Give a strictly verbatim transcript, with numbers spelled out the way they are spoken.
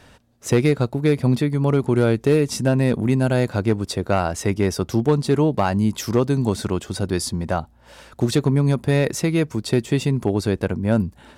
세계 각국의 경제 규모를 고려할 때 지난해 우리나라의 가계부채가 세계에서 두 번째로 많이 줄어든 것으로 조사됐습니다. 국제금융협회 세계부채 최신 보고서에 따르면